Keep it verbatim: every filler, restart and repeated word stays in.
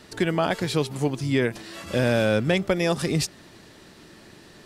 kunnen maken, zoals bijvoorbeeld hier uh, mengpaneel geïnstalleerd.